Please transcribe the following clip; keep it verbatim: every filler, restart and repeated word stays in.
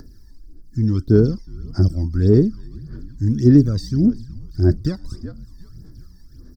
une hauteur, un remblai, une élévation, un tertre.